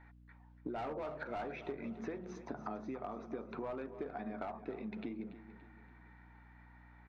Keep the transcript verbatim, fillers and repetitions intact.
Laura kreischte entsetzt, als ihr aus der Toilette eine Ratte entging.